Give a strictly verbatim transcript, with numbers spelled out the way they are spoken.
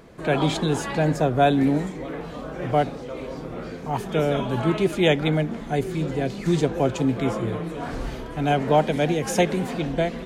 Traditional strengths are well known, but after the duty-free agreement, I feel there are huge opportunities here. And I've got a very exciting feedback